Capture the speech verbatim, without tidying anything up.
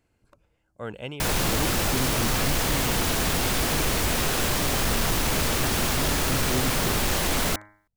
or in any